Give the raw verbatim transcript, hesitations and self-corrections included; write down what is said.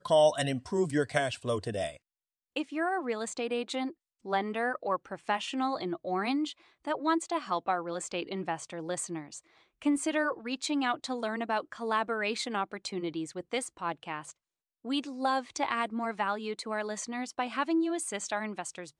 Call and improve your cash flow today. If you're a real estate agent, lender, or professional in Orange that wants to help our real estate investor listeners, consider reaching out to learn about collaboration opportunities with this podcast. We'd love to add more value to our listeners by having you assist our investors